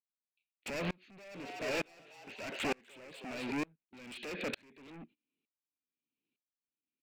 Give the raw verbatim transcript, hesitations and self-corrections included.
Vorsitzender des Beirats ist aktuell Klaus Meisel, seine Stellvertreterin